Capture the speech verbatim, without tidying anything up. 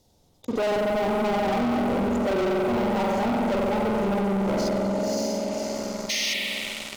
تو